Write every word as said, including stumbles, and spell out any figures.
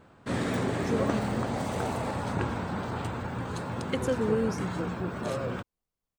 It's a loser.